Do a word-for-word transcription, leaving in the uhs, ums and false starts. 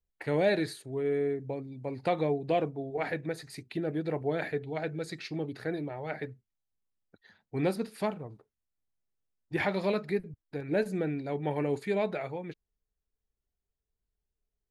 كوارث وبلطجة وضرب، وواحد ماسك سكينة بيضرب واحد، وواحد ماسك شومة بيتخانق مع واحد، والناس بتتفرج. دي حاجة غلط جدا. لازما لو ما هو لو في ردع، هو مش